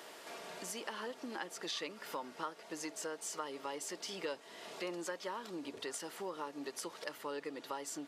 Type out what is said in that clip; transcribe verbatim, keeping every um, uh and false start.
Sie erhalten als Geschenk vom Parkbesitzer zwei weiße Tiger, denn seit Jahren gibt es hervorragende Zuchterfolge mit weißen